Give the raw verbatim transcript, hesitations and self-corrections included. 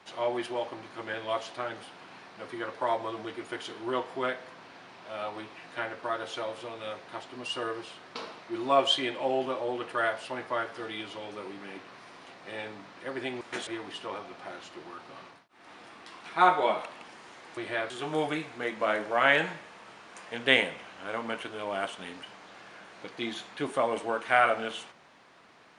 It's always welcome to come in. Lots of times, you know, if you got a problem with them, we can fix it real quick. Uh, we kind of pride ourselves on uh, customer service. We love seeing older, older traps, twenty-five, thirty years old that we made. And everything this here, we still have the parts to work on. Hardwire. We have, this is a movie made by Ryan and Dan. I don't mention their last names. But these two fellows worked hard on this.